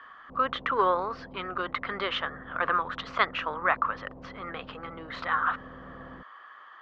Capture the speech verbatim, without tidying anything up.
Good tools in good condition are the most essential requisites in making a new staff.